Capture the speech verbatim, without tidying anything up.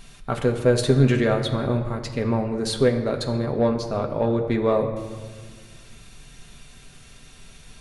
After the first two hundred yards, my umpire came on with a swing that told me at once that all would be well.